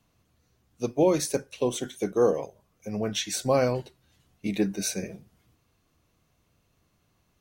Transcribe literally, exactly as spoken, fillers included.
The boy stepped closer to the girl, and when she smiled, he did the same.